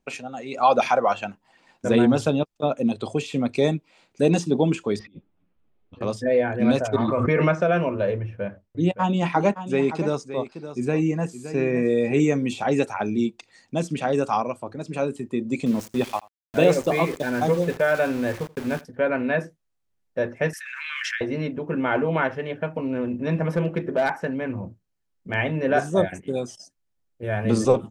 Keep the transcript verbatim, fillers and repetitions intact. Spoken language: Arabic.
ان انا ايه اقعد احارب عشانها. زي تمام. مثلا يا اسطى انك تخش مكان تلاقي الناس اللي جوه مش كويسين خلاص. ازاي يعني؟ الناس مثلا اللي عقاقير مثلا ولا ايه؟ مش فاهم. يعني حاجات زي كده يا اسطى، زي ناس آه، هي مش عايزه تعليك، ناس مش عايزه تعرفك، ناس مش عايزه تديك النصيحه. ده يا ايوه، اسطى في اكتر انا شفت حاجه. فعلا شفت بنفسي فعلا ناس تحس ان هم مش عايزين يدوك المعلومه عشان يخافوا ان ان انت مثلا ممكن تبقى احسن منهم، مع ان لا بالظبط يعني يا اسطى، يعني بالظبط